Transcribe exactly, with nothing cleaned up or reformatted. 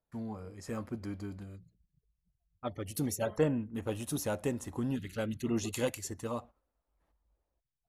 Bon, euh, essaie un peu de, de, de- Ah, pas du tout, mais c'est Athènes. Mais pas du tout, c'est Athènes, c'est connu avec la mythologie grecque, et cetera.